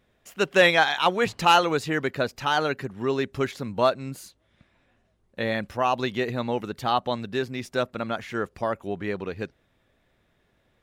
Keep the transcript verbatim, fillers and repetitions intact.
That's the thing. I, I wish Tyler was here because Tyler could really push some buttons and probably get him over the top on the Disney stuff, but I'm not sure if Parker will be able to hit